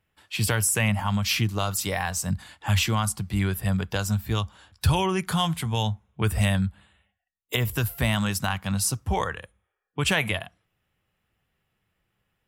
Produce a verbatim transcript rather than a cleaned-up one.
She starts saying how much she loves Yaz and how she wants to be with him, but doesn't feel totally comfortable with him if the family's not going to support it, which I get.